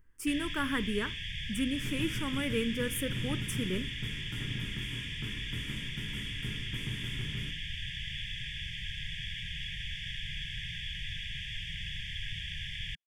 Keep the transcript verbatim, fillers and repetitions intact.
চিনো কাহাদিয়া, যিনি সেই সময় রেঞ্জার্সের কোচ ছিলেন,